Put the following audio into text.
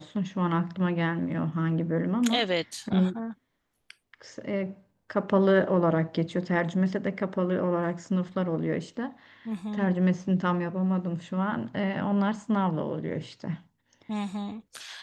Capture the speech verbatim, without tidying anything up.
olsun. Şu an aklıma gelmiyor hangi bölüm ama Evet. hani Aha. e, kapalı olarak geçiyor. Tercümesi de kapalı olarak sınıflar oluyor işte. Hı hı. Tercümesini tam yapamadım şu an. E, onlar sınavla oluyor işte. Hı hı.